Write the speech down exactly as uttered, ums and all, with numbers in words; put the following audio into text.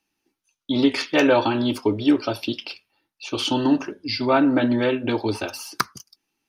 Il écrit alors un livre biographique sur son oncle Juan Manuel de Rosas.